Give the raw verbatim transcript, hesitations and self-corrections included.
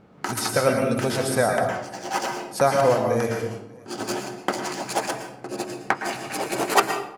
بتشتغل بال اتناشر ساعة، صح ولا ايه؟